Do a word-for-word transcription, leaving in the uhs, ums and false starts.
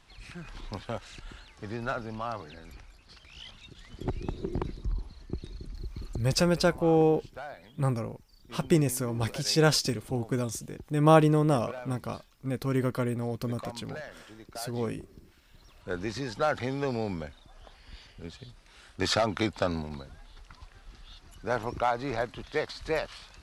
It is not the marvel. めちゃめちゃこうなんだろうハピネスをまき散らしてるフォークダンスで、で周りのななんかね通りがかりの大人たちもすごい。This is not Hindu movement. You see, the Sankirtan movement. Therefore, Kaji had to take steps.